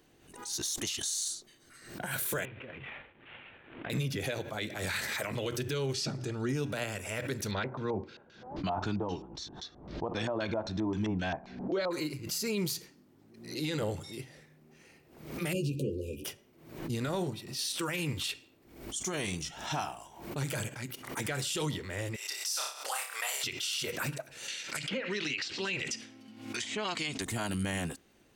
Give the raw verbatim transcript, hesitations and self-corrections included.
Suspicious. Ah, Frank, I, I need your help. I, I I don't know what to do. Something real bad happened to my crew. My condolences. What the hell that got to do with me, Mac? Well, it, it seems, you know, magical, like, you know, strange. Strange how? I gotta, I, I gotta show you, man. It's some black magic shit. I, I can't really explain it. The Shark ain't the kind of man that